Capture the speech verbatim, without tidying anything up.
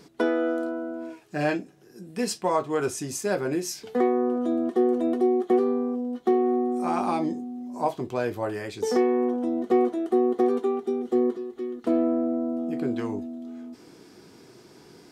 And this part where the C seven is, I'm often playing variations. You can do